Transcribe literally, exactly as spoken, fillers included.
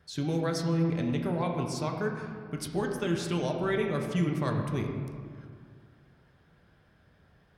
sumo wrestling, and Nicaraguan soccer, but sports that are still operating are few and far between.